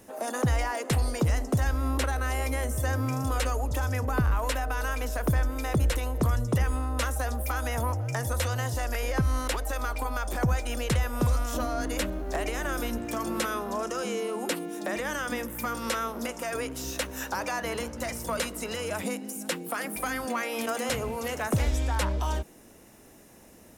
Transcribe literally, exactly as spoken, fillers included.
Enana ya ikumi entem brana yensem modo utami wa obe bana mi shefem everything condemn masem fame ho enso so na she me yem wote makoma pe wedi mi dem shorty edi na min toma odo you edi na min fama make a rich I got a little test for you to lay your hips fine fine wine odo you make a sex star